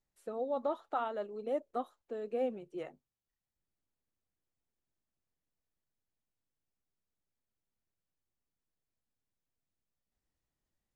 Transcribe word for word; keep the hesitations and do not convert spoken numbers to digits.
بس هو ضغط على الولاد، ضغط جامد يعني.